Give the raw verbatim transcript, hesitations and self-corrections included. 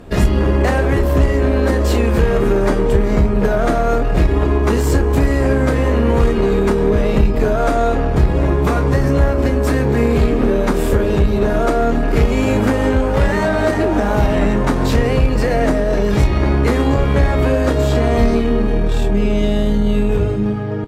Everything that you've ever dreamed of disappearing when you wake up, but there's nothing to be afraid of. Even when the night changes, it will never change me and you.